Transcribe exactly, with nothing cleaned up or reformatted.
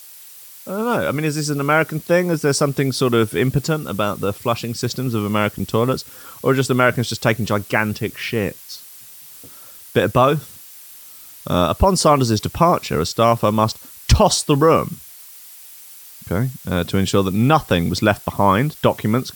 I don't know. I mean, is this an American thing? Is there something sort of impotent about the flushing systems of American toilets? Or just Americans just taking gigantic shits? Bit of both. Uh, upon Sanders' departure, a staffer must toss the room. Okay, uh, to ensure that nothing was left behind. Documents,